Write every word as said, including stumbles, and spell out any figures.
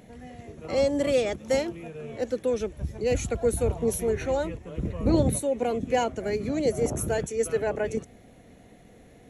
Энриетте. Это тоже, я еще такой сорт не слышала. Был он собран пятого июня. Здесь, кстати, если вы обратите